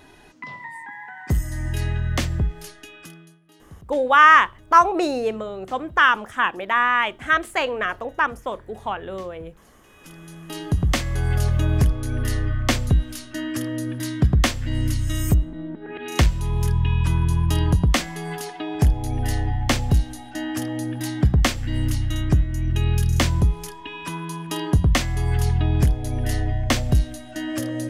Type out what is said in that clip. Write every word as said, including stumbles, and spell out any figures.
กูว่าต้องมีมึงส้มตำขาดไม่ได้ห้ามเซ็งนะต้องตำสดกูขอเลย